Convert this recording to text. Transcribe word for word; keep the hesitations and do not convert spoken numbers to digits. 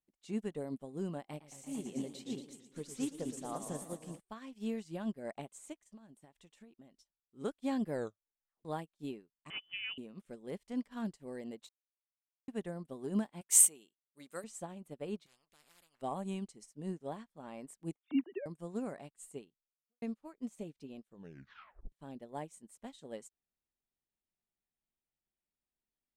Juvederm Voluma X C in the cheeks perceive themselves as looking five years younger at six months after treatment. Look younger, like you. For lift and contour in the Juvederm Voluma X C. Reverse signs of aging by adding volume to smooth laugh lines with Juvederm Volure X C. For important safety information, find a licensed specialist